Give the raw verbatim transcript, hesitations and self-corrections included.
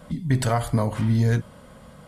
betrachten auch wir